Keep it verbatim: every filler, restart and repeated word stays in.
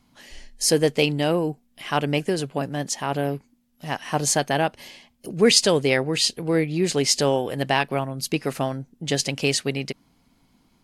so that they know how to make those appointments, how to how to set that up. We're still there. We're we're usually still in the background on speakerphone just in case we need to